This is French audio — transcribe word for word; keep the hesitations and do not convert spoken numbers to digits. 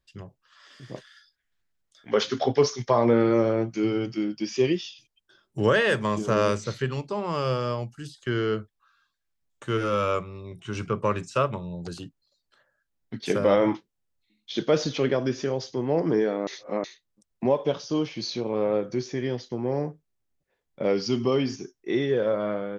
effectivement. Bah, je te propose qu'on parle euh, de, de, de séries. Ouais, ben ça, ça fait longtemps euh, en plus que que euh, que j'ai pas parlé de ça. Ben vas-y. Ok, Ça. bah, je sais pas si tu regardes des séries en ce moment, mais euh, euh, moi, perso, je suis sur euh, deux séries en ce moment, euh, The Boys et euh,